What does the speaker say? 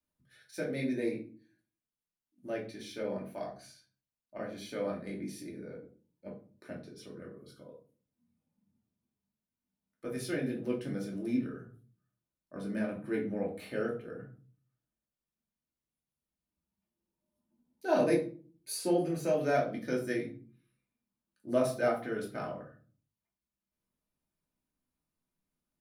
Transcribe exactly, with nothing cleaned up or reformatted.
Except maybe they like to show on Fox or to show on A B C, The Apprentice or whatever it was called. But they certainly didn't look to him as a leader or as a man of great moral character. No, they sold themselves out because they lust after his power.